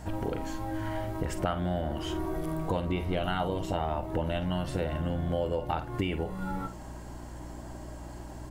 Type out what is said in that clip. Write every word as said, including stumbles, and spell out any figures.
pues estamos condicionados a ponernos en un modo activo